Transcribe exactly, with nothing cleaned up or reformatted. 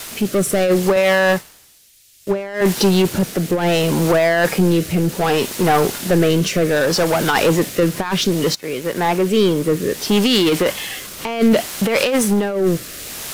people say, where where do you put the blame? Where can you pinpoint, you know, the main triggers or whatnot? Is it the fashion industry? Is it magazines? Is it T V? Is it... And there is no